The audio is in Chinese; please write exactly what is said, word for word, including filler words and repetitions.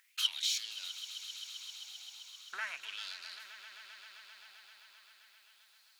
好吃呢，辣不辣？